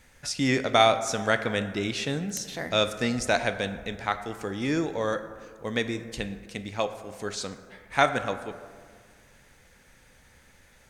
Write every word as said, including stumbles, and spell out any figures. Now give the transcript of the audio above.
Ask you about some recommendations sure. of things that have been impactful for you, or or maybe can can be helpful for some have been helpful